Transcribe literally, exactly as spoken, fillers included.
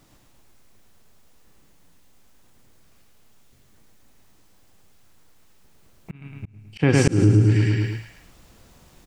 确实，